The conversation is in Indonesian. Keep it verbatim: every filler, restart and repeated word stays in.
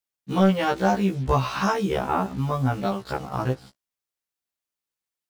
menyadari bahaya mengandalkan Arif.